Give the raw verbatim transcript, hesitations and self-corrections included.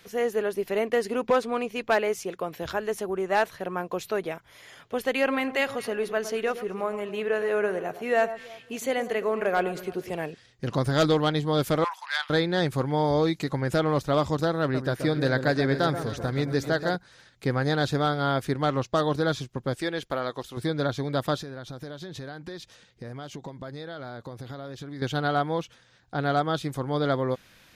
de los diferentes grupos municipales y el concejal de Seguridad, Germán Costoya. Posteriormente, José Luis Balseiro firmó en el libro de oro de la ciudad y se le entregó un regalo institucional. El concejal de Urbanismo de Ferrol, Julián Reina, informó hoy que comenzaron los trabajos de rehabilitación de la calle Betanzos. También destaca que mañana se van a firmar los pagos de las expropiaciones para la construcción de la segunda fase de las aceras en Serantes, y además su compañera, la concejala de Servicios Ana Lamos, Ana Lamas, informó de la evaluación